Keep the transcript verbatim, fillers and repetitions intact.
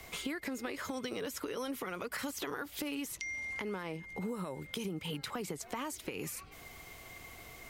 Here comes my holding in a squeal in front of a customer face. And my, whoa, getting paid twice as fast face.